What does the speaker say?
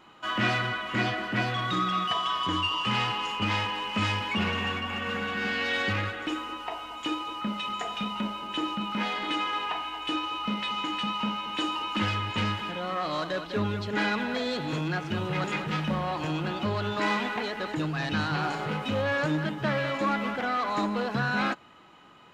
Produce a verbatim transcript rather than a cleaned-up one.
จุ่มชะน้ำนิ่งน่าสนวนป้องหนึ่งโอนน้องเพียรเติบจุ่มไอ้นาเยื้องขึ้นเตยวัดกรอบเบอร์หา